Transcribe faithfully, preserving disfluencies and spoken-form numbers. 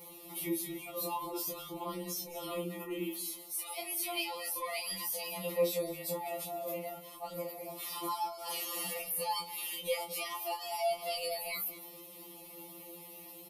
Q Studios on the sun, minus nine degrees. So in the studio this morning, I'm just taking a picture of his right now. I'm gonna be hot, yeah, Jeff, and make it in here.